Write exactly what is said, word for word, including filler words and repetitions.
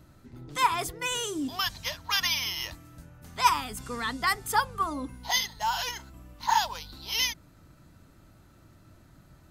There's me! Let's get ready! There's Grandad Tumble! Hello! How are you?